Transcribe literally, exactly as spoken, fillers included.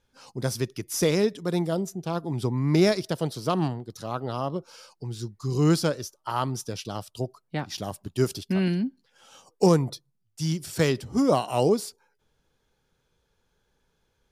Und das wird gezählt über den ganzen Tag. Umso mehr ich davon zusammengetragen habe, umso größer ist abends der Schlafdruck, ja. die Schlafbedürftigkeit. Mhm. Und die fällt höher aus,